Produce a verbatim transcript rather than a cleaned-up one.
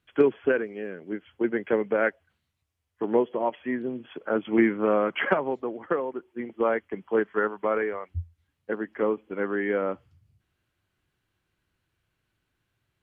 still setting in. We've we've been coming back for most off seasons as we've uh, traveled the world. It seems like, and played for everybody on every coast and every uh,